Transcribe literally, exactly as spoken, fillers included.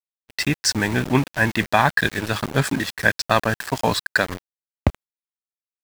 Qualitätsmängel und ein Debakel in Sachen Öffentlichkeitsarbeit vorausgegangen.